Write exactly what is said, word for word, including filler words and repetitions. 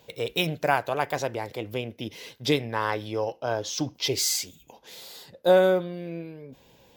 è entrato alla Casa Bianca il venti gennaio eh, successivo. Um,